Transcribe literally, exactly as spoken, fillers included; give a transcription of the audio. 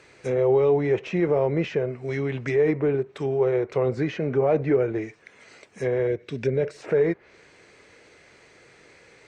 uh, where we achieve our mission, we will be able to uh, transition gradually uh, to the next phase.